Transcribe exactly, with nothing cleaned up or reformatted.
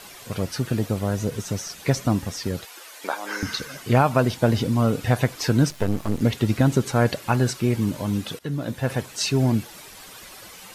oder zufälligerweise ist das gestern passiert. Und ja, weil ich, weil ich immer Perfektionist bin und möchte die ganze Zeit alles geben und immer in Perfektion.